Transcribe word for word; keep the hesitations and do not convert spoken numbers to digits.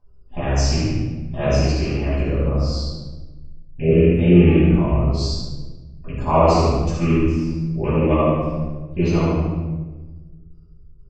Patsy, Patsy's getting ahead of us. Maybe, maybe the cause, the cause of truth or love is on.